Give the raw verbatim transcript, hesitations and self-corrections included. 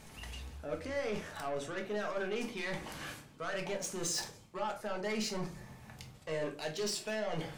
Okay, I was raking out underneath here, right against this rock foundation, and I just found